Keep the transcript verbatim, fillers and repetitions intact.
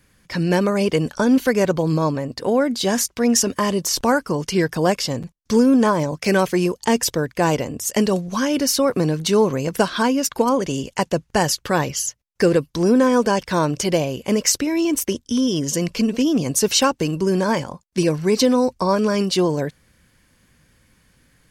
Commemorate an unforgettable moment or just bring some added sparkle to your collection. Blue Nile can offer you expert guidance and a wide assortment of jewelry of the highest quality at the best price. Go to Blue Nile dot com today and experience the ease and convenience of shopping Blue Nile, the original online jeweler.